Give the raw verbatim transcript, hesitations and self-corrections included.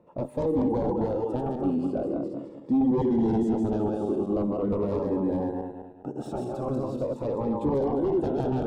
A phony well worked out these days. Do you really need someone else that was lumbering around in there? But at the same time, I expect I enjoy it.